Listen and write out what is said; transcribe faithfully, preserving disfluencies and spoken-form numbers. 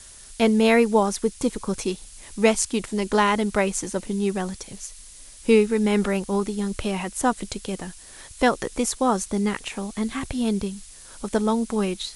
and Mary was, with difficulty, rescued from the glad embraces of her new relatives, who, remembering all the young pair had suffered together, felt that this was the natural and happy ending of the long voyage